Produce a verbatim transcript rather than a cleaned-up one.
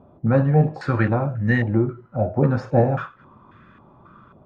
Manuel Zorrilla naît le à Buenos Aires.